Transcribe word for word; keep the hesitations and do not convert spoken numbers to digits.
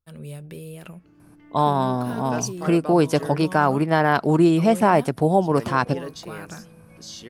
어, 어. 그리고 이제 거기가 우리나라 우리 회사 이제 보험으로 다 백,